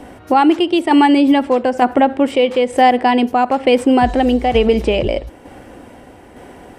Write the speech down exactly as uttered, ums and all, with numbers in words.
వామికి సంబంధించిన ఫొటోస్ అప్పుడప్పుడు షేర్ చేస్తారు, కానీ పాప ఫేస్ని మాత్రం ఇంకా రివీల్ చేయలేరు.